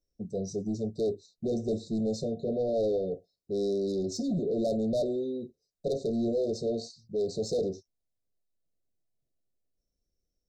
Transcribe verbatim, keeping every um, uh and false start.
Entonces dicen que los delfines son como, eh, sí, el animal preferido de esos, de esos seres.